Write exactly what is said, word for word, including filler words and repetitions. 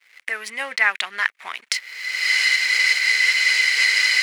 There was no doubt on that point.